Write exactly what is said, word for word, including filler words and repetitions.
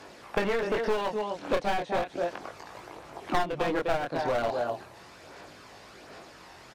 But here's the tool attachment on the bigger pack as well.